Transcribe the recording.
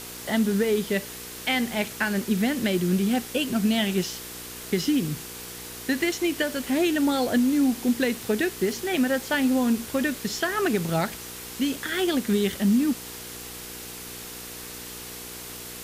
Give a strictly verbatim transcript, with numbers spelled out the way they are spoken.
en bewegen en echt aan een event meedoen, die heb ik nog nergens gezien. Het is niet dat het helemaal een nieuw compleet product is. Nee, maar dat zijn gewoon producten samengebracht die eigenlijk weer een nieuw